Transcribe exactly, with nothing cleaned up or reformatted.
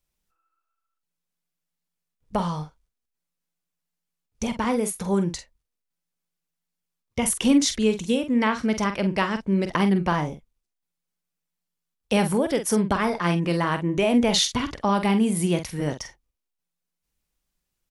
Ball. Der Ball ist rund. Das Kind spielt jeden Nachmittag im Garten mit einem Ball. Er wurde zum Ball eingeladen, der in der Stadt organisiert wird.